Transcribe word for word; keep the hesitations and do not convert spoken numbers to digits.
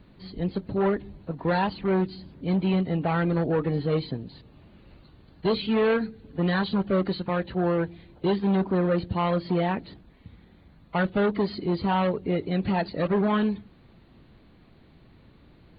in support of grassroots Indian environmental organizations. This year, the national focus of our tour is the Nuclear Waste Policy Act. Our focus is how it impacts everyone